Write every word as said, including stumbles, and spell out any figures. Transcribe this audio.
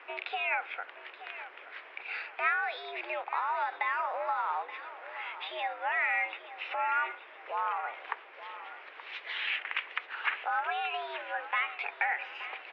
Careful. Now you know all about love. She learned from Wally. Wally is back to Earth.